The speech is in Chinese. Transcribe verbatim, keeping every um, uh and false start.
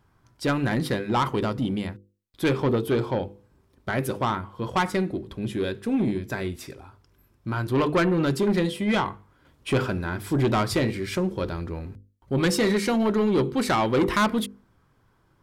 将男神拉回到地面。最后的最后，白子画和花千骨同学终于在一起了，满足了观众的精神需要，却很难复制到现实生活当中。我们现实生活中有不少唯他不去